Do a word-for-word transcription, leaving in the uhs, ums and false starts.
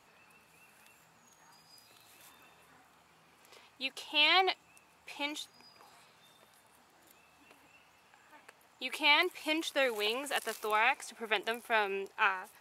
You can pinch You can pinch their wings at the thorax to prevent them from uh,